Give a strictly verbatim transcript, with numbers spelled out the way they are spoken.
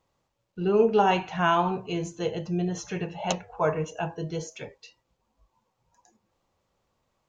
Lung Lai town is the administrative headquarters of the district.